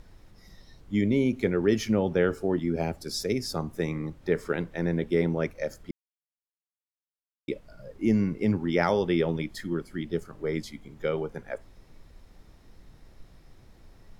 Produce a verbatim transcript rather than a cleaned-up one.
unique and original, therefore you have to say something different. And in a game like F P, uh, in in reality, only two or three different ways you can go with an F P.